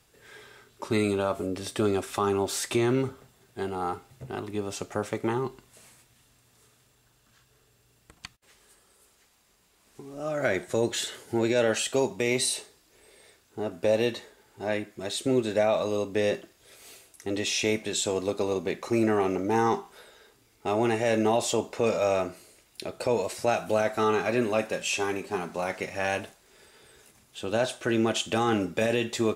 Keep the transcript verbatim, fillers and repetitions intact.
cleaning it up and just doing a final skim, and uh, that'll give us a perfect mount. Alright folks, we got our scope base uh, bedded. I, I smoothed it out a little bit and just shaped it so it would look a little bit cleaner on the mount. I went ahead and also put uh, a coat of flat black on it. I didn't like that shiny kind of black it had. So that's pretty much done, bedded to a